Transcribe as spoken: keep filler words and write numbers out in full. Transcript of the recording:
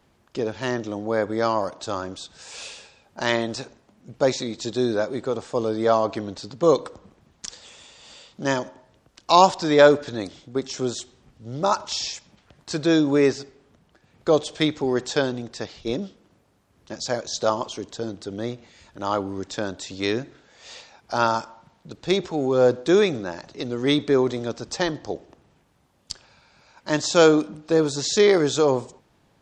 get a handle on where we are at times. And basically to do that, we've got to follow the argument of the book. Now, after the opening, which was much to do with God's people returning to him, that's how it starts, return to me, and I will return to you. Uh, the people were doing that in the rebuilding of the temple. And so there was a series of